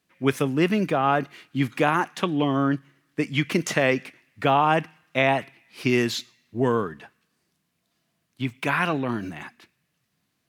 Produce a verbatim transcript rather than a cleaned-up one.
with a living God, you've got to learn that you can take God at his word. You've got to learn that.